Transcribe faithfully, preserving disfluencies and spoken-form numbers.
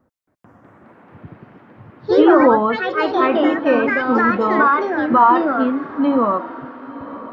He was educated through the bar in New York.